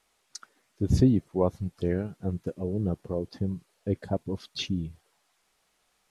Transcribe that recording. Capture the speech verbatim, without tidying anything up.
The thief wasn't there and the owner brought him a cup of tea.